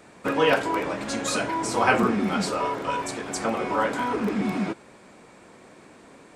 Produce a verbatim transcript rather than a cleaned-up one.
Well, you have to wait like two seconds, so I have room to mess up, but it's, it's coming up right now.